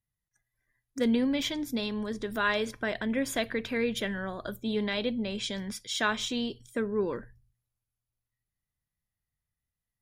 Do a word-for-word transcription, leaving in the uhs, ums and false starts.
The new mission's name was devised by Under-Secretary-General of the United Nations Shashi Tharoor.